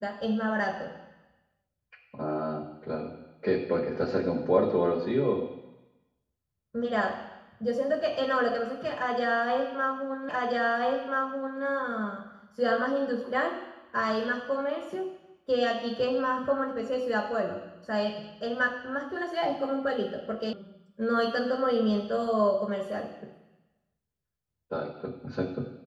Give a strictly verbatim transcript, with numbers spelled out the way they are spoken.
sea, es más barato. Ah, claro. ¿Qué? ¿Porque está cerca de un puerto o algo así? O... Mira, yo siento que, eh, no, lo que pasa es que allá es más un, allá es más una ciudad más industrial, hay más comercio, que aquí que es más como una especie de ciudad-pueblo. O sea, es, es más, más que una ciudad, es como un pueblito, porque no hay tanto movimiento comercial. Exacto, exacto.